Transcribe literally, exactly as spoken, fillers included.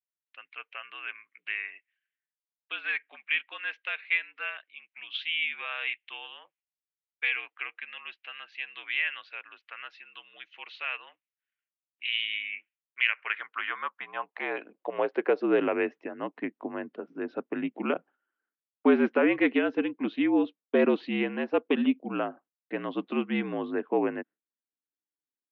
Están tratando de, de, pues de cumplir con esta agenda inclusiva y todo, pero creo que no lo están haciendo bien, o sea, lo están haciendo muy forzado. Y mira, por ejemplo, yo mi opinión que, como este caso de La Bestia, ¿no? Que comentas de esa película, pues está bien que quieran ser inclusivos, pero si en esa película que nosotros vimos de jóvenes